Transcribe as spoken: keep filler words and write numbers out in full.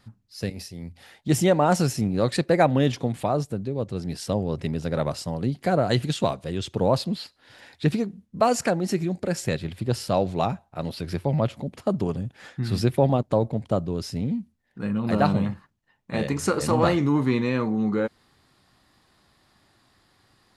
Sim, sim. E assim, é massa, assim, na hora que você pega a manha de como faz, entendeu? A transmissão, ou até mesmo a gravação ali, cara, aí fica suave. Aí os próximos, já fica, basicamente você cria um preset, ele fica salvo lá, a não ser que você formate o computador, né? Se Hum, você formatar o computador assim, daí não aí dá dá, ruim. né? É, tem É, que sa- aí não salvar em dá. nuvem, né? Em algum lugar.